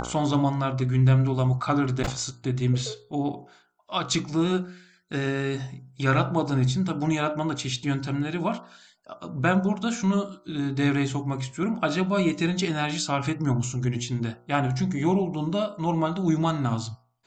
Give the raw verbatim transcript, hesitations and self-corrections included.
son zamanlarda gündemde olan bu color deficit dediğimiz o açıklığı e, yaratmadığın için, tabii bunu yaratmanın da çeşitli yöntemleri var. Ben burada şunu e, devreye sokmak istiyorum. Acaba yeterince enerji sarf etmiyor musun gün içinde? Yani çünkü yorulduğunda normalde uyuman lazım.